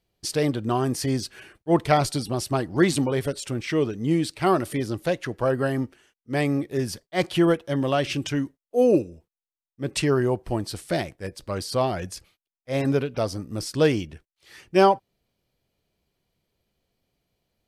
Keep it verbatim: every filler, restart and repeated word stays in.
Standard nine says broadcasters must make reasonable efforts to ensure that news, current affairs and factual programming is accurate in relation to all material points of fact, that's both sides, and that it doesn't mislead. Now,